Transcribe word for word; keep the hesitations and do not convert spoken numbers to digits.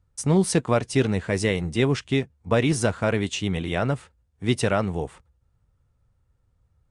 Снулся квартирный хозяин девушки Борис Захарович Емельянов, ветеран ВОВ.